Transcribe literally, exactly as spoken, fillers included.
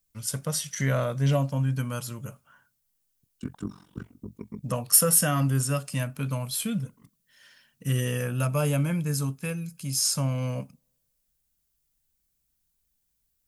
Je ne sais pas si tu as déjà entendu de Merzouga. Du tout. Donc ça, c'est un désert qui est un peu dans le sud. Et là-bas, il y a même des hôtels qui sont